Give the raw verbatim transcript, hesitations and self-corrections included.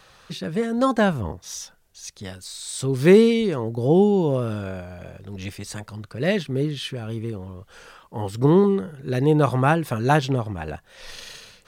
J'avais un an d'avance, ce qui a sauvé, en gros, euh, donc j'ai fait cinq ans de collège, mais je suis arrivé en, en seconde, l'année normale, enfin l'âge normal.